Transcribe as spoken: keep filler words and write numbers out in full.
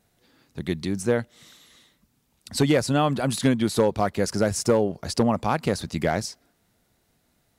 They're good dudes there. So yeah, so now I'm, I'm just going to do a solo podcast because I still I still want to podcast with you guys.